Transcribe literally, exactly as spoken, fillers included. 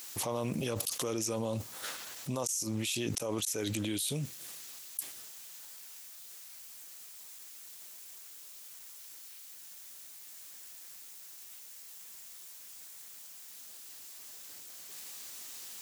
falan yaptıkları zaman nasıl bir şey tavır sergiliyorsun?